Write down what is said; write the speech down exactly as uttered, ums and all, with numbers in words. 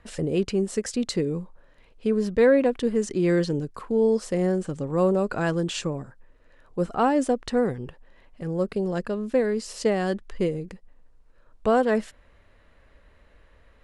In eighteen sixty-two, he was buried up to his ears in the cool sands of the Roanoke Island shore, with eyes upturned and looking like a very sad pig. But I